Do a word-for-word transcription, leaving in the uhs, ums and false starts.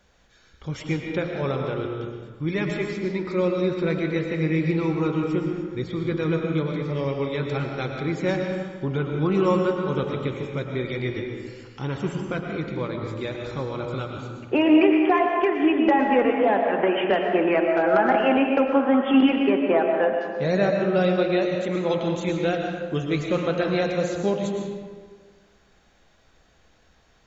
Toshkentda olamdan o'tdi. William Shekspirning Qirol Lear tragediyasidagi Regina obrazi uchun Respublika davlat mukofoti sazovor bo'lgan taniqli aktrisa undan o'n yil oldin ozodlikka suhbat bergan edi. Ana shu suhbatni e'tiboringizga havola qilamiz. ellik sakkiz yildan beri teatrda ishlab kelyapman. Mana ellik to'qqizinchi yil ketyapti. Yayra Abdullayevaga ikki ming oltinchi yilda O'zbekiston Madaniyat va sport